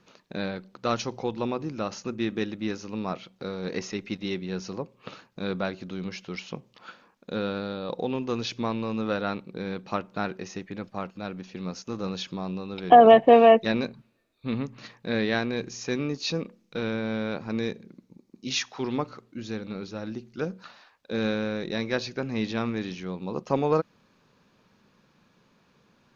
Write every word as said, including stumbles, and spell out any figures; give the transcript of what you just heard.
Ee, daha çok kodlama değil de aslında bir belli bir yazılım var. Ee, SAP diye bir yazılım. Ee, belki duymuştursun. Ee, Onun danışmanlığını veren e, partner, SAP'nin partner bir firmasında danışmanlığını veriyorum. Evet, evet. Yani hı hı. Ee, yani senin için e, hani iş kurmak üzerine özellikle e, yani gerçekten heyecan verici olmalı. Tam olarak